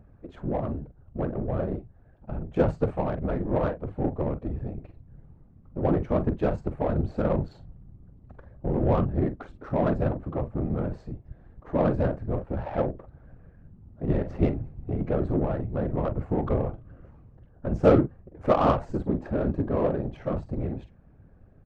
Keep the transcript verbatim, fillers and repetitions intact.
Which one went away um, justified, made right before God, do you think? The one who tried to justify themselves, or the one who cries out for God for mercy, cries out to God for help? And yeah, it's him. He goes away, made right before God. And so for us, as we turn to God in trusting him,